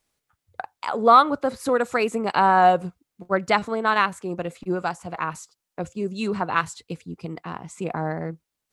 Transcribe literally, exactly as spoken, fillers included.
along with the sort of phrasing of, we're definitely not asking, but a few of us have asked, a few of you have asked if you can uh, see our